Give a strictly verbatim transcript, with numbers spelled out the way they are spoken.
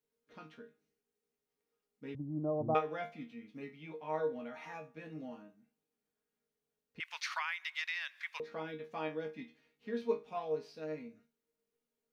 country. Maybe you know about refugees. Maybe you are one or have been one. People trying to get in. People trying to find refuge. Here's what Paul is saying.